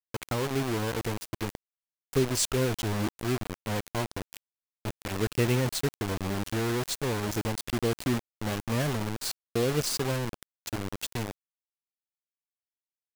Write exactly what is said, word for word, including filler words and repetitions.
a cowardly war against the good. They disparage and movement by conflict, fabricating and circulating injurious stories against people who magnanimous fail the surroundings to understand.